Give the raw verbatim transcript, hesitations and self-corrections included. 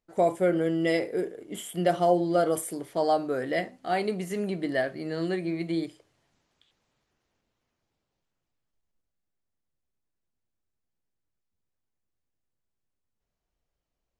Kuaförün önüne ö- üstünde havlular asılı falan böyle. Aynı bizim gibiler. İnanılır gibi değil.